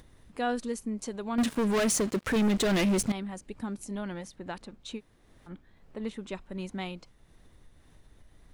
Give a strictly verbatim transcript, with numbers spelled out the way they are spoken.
Girls listen to the wonderful voice of the prima donna whose name has become synonymous with that of Choo-chan, the little Japanese maid.